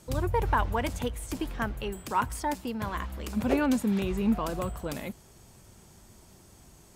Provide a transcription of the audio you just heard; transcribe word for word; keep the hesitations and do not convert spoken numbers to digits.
A little bit about what it takes to become a rock star female athlete. I'm putting on this amazing volleyball clinic.